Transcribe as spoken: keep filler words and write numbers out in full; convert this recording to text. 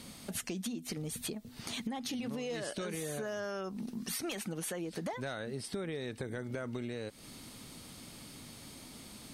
деятельности. Начали ну, вы история... с, с местного совета, да? Да, история это когда были...